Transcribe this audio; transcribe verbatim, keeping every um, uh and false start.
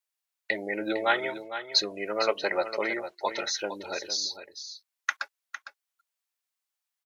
En menos de un año, se unieron al observatorio otras tres mujeres.